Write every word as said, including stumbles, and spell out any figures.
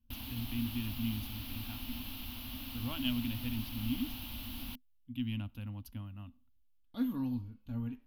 there's been a bit of news that has been happening. So right now we're going to head into the news and give you an update on what's going on. Overall, though, it